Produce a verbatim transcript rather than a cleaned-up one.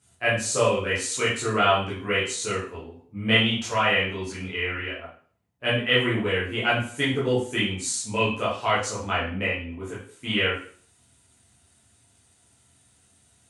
And so they swept around the great circle, many triangles in area. And everywhere the unthinkable thing smote the hearts of my men with a fear